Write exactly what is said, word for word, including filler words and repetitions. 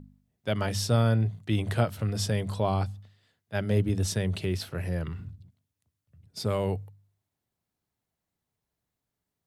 that my son, being cut from the same cloth, that may be the same case for him. So